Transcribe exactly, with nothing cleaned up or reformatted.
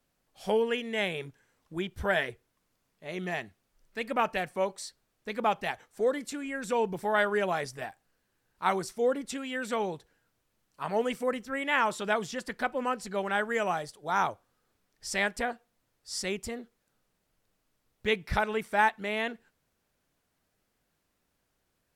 holy name we pray. Amen. Think about that, folks. Think about that. forty-two years old before I realized that. I was forty-two years old. I'm only forty-three now, so that was just a couple months ago when I realized, wow, Santa, Satan, big cuddly fat man,